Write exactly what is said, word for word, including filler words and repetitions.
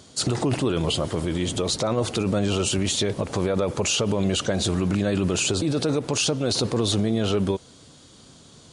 do kultury, można powiedzieć, do Stanów, który będzie rzeczywiście odpowiadał potrzebom mieszkańców Lublina i Lubelszczyzny. I do tego potrzebne jest to porozumienie, żeby